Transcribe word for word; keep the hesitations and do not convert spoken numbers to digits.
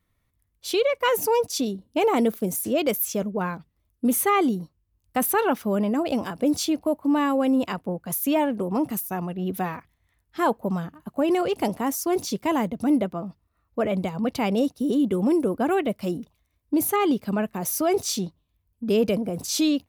Shi dai kasuwanci yana nufin siye da siyarwa. Misali, ka sarrafa wani nau'in abinci ko kuma wani abu ka siyar domin ka samu riba. Haka kuma akwai nau'ikan kasuwanci kala daban-daban waɗanda mutane ke yi domin dogaro da kai. Misali kamar kasuwanci da ya danganci